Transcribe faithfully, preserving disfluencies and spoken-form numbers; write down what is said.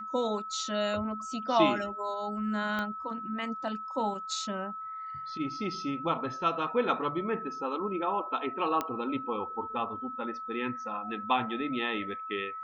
coach, uno Sì, psicologo, un eh, con- mental coach. sì, sì, sì, guarda, è stata quella probabilmente è stata l'unica volta e tra l'altro da lì poi ho portato tutta l'esperienza nel bagno dei miei perché